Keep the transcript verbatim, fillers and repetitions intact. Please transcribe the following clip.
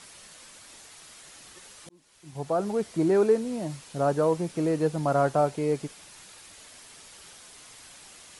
भोपाल में कोई किले उले नहीं है, राजाओं के किले जैसे मराठा के कि-